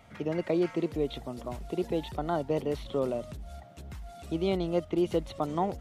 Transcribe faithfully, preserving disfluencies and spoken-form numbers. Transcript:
இது வந்து கையை திருப்பி வச்சு பண்ணுறோம். திருப்பி வச்சு பண்ணால் அது பேர் ரெஸ்ட் ரோலர். இதையும் நீங்கள் த்ரீ செட்ஸ் பண்ணோம்.